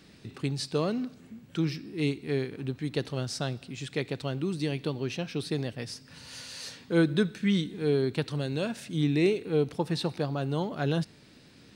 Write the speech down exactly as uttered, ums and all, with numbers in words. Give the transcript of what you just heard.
de Princeton, tout, et euh, depuis quatre-vingt-cinq jusqu'à quatre-vingt-douze, directeur de recherche au C N R S. Euh, depuis euh, quatre-vingt-neuf, il est euh, professeur permanent à l'Institut